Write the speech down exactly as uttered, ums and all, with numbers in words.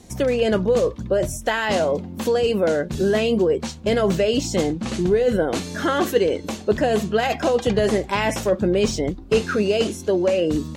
history in a book, but style, flavor, language, innovation, rhythm, confidence. Because Black culture doesn't ask for permission. It creates the wave.